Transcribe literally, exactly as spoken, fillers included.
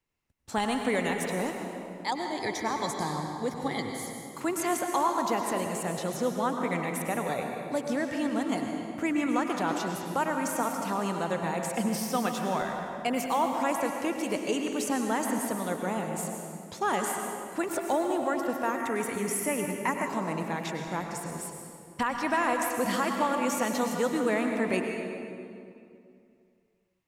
Planning for your next trip? Elevate your travel style with Quince. Quince has all the jet-setting essentials you'll want for your next getaway, like European linen, premium luggage options, buttery soft Italian leather bags, and so much more. And is all priced at fifty to eighty percent less than similar brands. Plus, Quince only works with factories that use safe and ethical manufacturing practices. Pack your bags with high-quality essentials you'll be wearing for vacation.